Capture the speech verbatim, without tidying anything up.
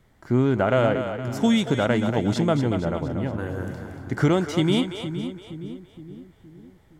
그 나라 소위 그 나라 인구가 오십만 명인 나라거든요. 네. 근데 그런 팀이